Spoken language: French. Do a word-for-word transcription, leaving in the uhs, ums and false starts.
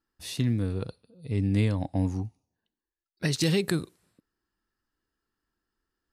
film est né en, en vous ? Bah, je dirais que